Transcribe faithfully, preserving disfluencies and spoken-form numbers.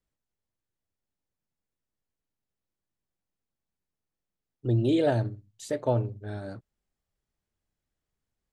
Mình nghĩ là sẽ còn à,